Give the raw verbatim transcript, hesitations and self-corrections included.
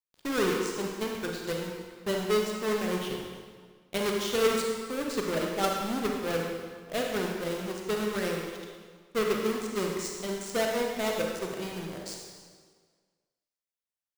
curious and interesting than this formation, and it shows forcibly how beautifully everything has been arranged for the instincts and several habits of animals.